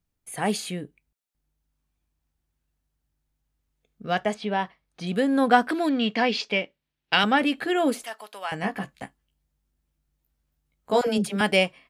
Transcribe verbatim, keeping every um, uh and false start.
最終。私は自分の学問に対してあまり苦労したことはなかった。今日まで